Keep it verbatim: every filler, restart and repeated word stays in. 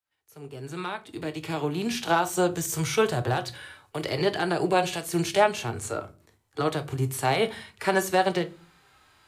Zum Gänsemarkt über die Karolinenstraße bis zum Schulterblatt und endet an der U-Bahn-Station Sternschanze. Laut der Polizei kann es während der